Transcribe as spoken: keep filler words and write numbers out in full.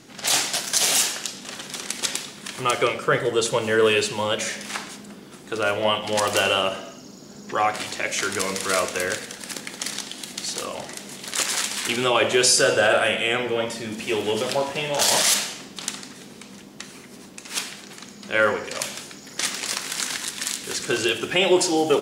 I'm not going to crinkle this one nearly as much because I want more of that uh, rocky texture going throughout there. So, even though I just said that, I am going to peel a little bit more paint off. There we go. Just because if the paint looks a little bit